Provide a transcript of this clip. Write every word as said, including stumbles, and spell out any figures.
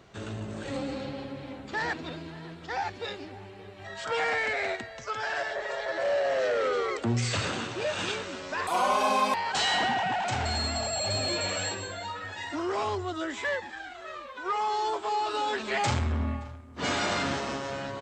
Captain! Captain! Smith! Smith! Get him back! Oh. Roll for the ship! Roll for the ship!